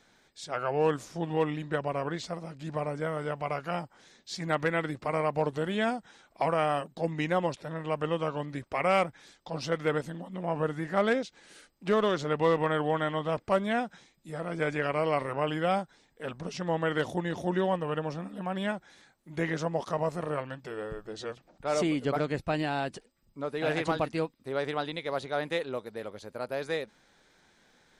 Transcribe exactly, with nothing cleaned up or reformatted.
Se acabó el fútbol limpia parabrisas, de aquí para allá, de allá para acá, sin apenas disparar a portería. Ahora combinamos tener la pelota con disparar, con ser de vez en cuando más verticales. Yo creo que se le puede poner buena nota a España y ahora ya llegará la reválida el próximo mes de junio y julio, cuando veremos en Alemania de que somos capaces realmente de, de ser. Claro, sí, yo creo que España... No, te iba a decir, Mal, partido... te iba a decir Maldini, que básicamente lo que, de lo que se trata es de...